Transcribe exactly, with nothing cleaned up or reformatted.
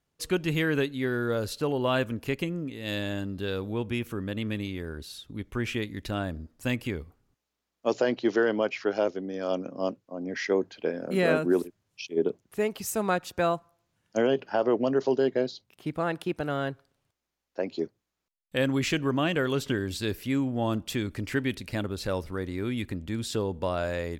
It's good to hear that you're uh, still alive and kicking, and uh, will be for many, many years. We appreciate your time. Thank you. Well, thank you very much for having me on, on, on your show today. I, yeah. I really appreciate it. Thank you so much, Bill. All right. Have a wonderful day, guys. Keep on keeping on. Thank you. And we should remind our listeners, if you want to contribute to Cannabis Health Radio, you can do so by